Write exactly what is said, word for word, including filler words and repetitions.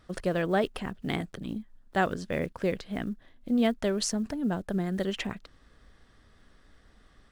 altogether like Captain Anthony. That was very clear to him, and yet there was something about the man that attracted him.